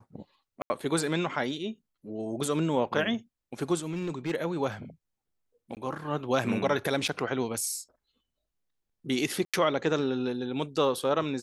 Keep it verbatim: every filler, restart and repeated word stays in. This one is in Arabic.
آه، في جزء منه حقيقي وجزء منه مم. واقعي، وفي جزء منه كبير قوي وهم، مجرد وهم، مجرد مم. الكلام شكله حلو بس بيقيد فيك شعلة كده ل- ل- لمدة قصيرة من